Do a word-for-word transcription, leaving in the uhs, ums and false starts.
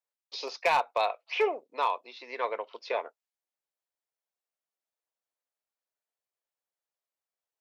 scappa, no, dici di no, che non funziona.